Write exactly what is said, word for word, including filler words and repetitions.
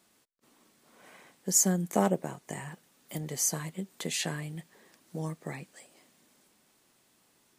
The sun thought about that and decided to shine more brightly.